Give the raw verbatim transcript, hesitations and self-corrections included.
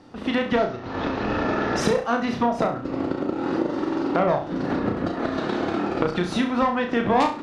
Filet de gaz, c'est indispensable. Alors, parce que si vous en mettez pas,